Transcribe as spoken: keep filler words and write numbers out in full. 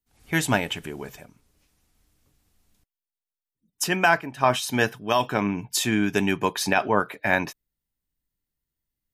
Here's my interview with him. Tim McIntosh Smith, welcome to the New Books Network. And